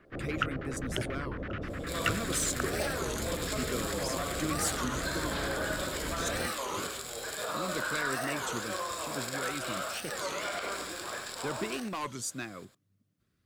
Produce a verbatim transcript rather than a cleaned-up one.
catering business as well. I have a store he goes, doing street food. One declares nature that she was raised on chicks. They're being modest now.